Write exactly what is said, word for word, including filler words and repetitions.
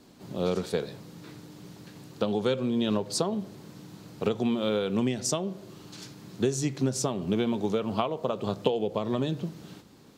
uh, refere. Então, o governo tinha opção, uh, nomeação, designação, não é mesmo governo halo para tu toba o parlamento,